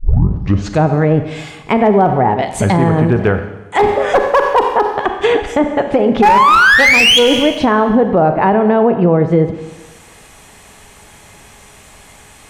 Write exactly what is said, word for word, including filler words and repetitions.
Discovery, and I love rabbits. I see and what you did there. Thank you. But my favorite childhood book, I don't know what yours is.